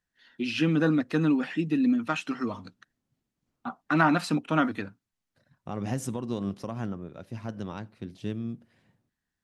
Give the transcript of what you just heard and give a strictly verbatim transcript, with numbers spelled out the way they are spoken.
الجيم ده المكان الوحيد اللي ما ينفعش تروح لوحدك. أ- انا عن نفسي مقتنع بكده. انا بحس برضو ان بصراحه لما بيبقى في حد معاك في الجيم